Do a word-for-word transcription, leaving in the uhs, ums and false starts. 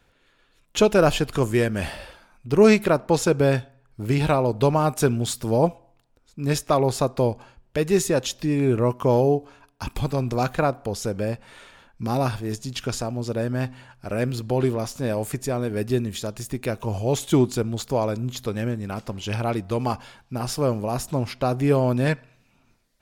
Čo teda všetko vieme? Druhýkrát po sebe vyhralo domáce mužstvo, nestalo sa to päťdesiatštyri rokov a potom dvakrát po sebe. Malá hviezdička samozrejme, Rams boli vlastne oficiálne vedení v štatistike ako hosťujúce mužstvo, ale nič to nemení na tom, že hrali doma na svojom vlastnom štadióne.